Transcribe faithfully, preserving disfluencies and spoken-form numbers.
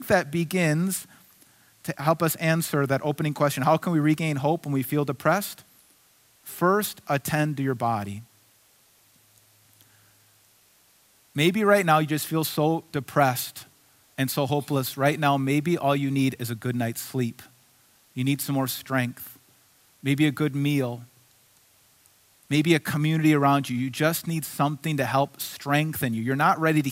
that begins to help us answer that opening question, how can we regain hope when we feel depressed? First, attend to your body. Maybe right now you just feel so depressed and so hopeless. Right now, maybe all you need is a good night's sleep. You need some more strength. Maybe a good meal. Maybe a community around you. You just need something to help strengthen you. You're not ready to